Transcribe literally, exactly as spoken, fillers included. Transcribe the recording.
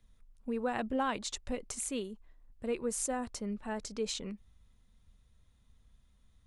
We were obliged to put to sea, but it was certain perdition.